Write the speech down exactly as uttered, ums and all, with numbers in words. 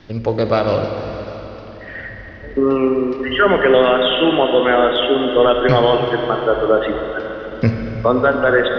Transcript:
In poche parole. Mm, diciamo che lo assumo come ho assunto la prima volta il mandato da sindaco, con tanta responsabilità.